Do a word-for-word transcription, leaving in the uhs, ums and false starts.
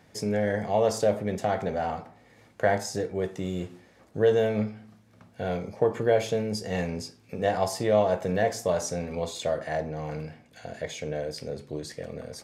in there, all that stuff we've been talking about. Practice it with the rhythm, um, chord progressions, and I'll see y'all at the next lesson, and we'll start adding on uh, extra notes and those blues scale notes.